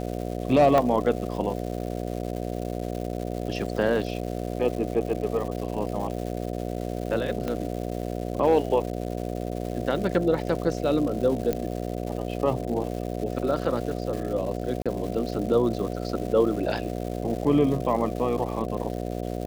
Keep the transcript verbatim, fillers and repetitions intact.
لا لا، ما هو جدد خلاص. ما شفتهاش. جدد جدد لبيراميدز خلاص يا معلم. ده لعيب غبي. اه والله. انت عندك يا ابني رايح تلعب كاس العالم انديه وتجدد. انا مش فاهم برضه. وفي الاخر هتخسر افريقيا من قدام سان داونز وهتخسر الدوري من الاهلي. وكل اللي انتوا عملتوه يروح هدر اصلا.